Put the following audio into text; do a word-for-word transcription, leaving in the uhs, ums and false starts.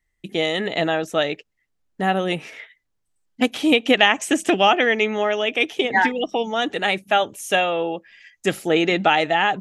in, and I was like, Natalie, I can't get access to water anymore. Like I can't yeah. do a whole month. And I felt so deflated by that.